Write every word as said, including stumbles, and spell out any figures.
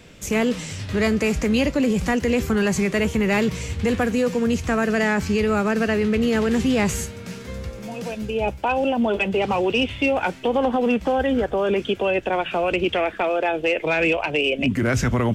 Durante este miércoles y está al teléfono la secretaria general del Partido Comunista, Bárbara Figueroa. Bárbara, bienvenida, buenos días. Muy buen día, Paula, muy buen día, Mauricio, a todos los auditores y a todo el equipo de trabajadores y trabajadoras de Radio A D N. Gracias por acompañarnos.